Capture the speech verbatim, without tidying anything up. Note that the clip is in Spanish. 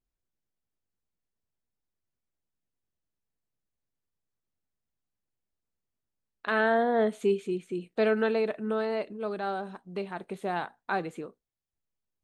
Ah, sí, sí, sí, pero no, le, no he logrado deja- dejar que sea agresivo.